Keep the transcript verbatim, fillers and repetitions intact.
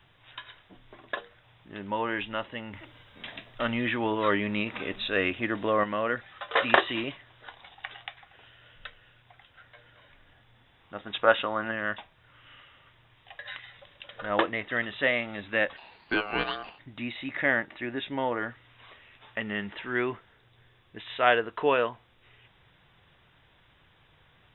The motor is nothing unusual or unique. It's a heater blower motor, D C. Nothing special in there. Now what Nathan is saying is that D C current through this motor and then through the side of the coil